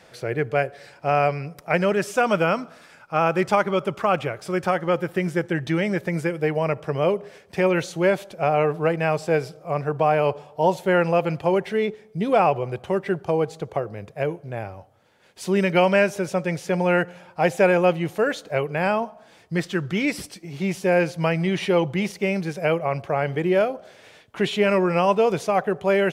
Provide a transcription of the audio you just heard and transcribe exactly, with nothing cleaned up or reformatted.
excited, but um, I noticed some of them, uh, they talk about the project. So they talk about the things that they're doing, the things that they want to promote. Taylor Swift uh, right now says on her bio, All's Fair in Love and Poetry, new album, The Tortured Poets Department, out now. Selena Gomez says something similar, I Said I Love You First, out now. Mister Beast, he says, my new show, Beast Games, is out on Prime Video. Cristiano Ronaldo, the soccer player,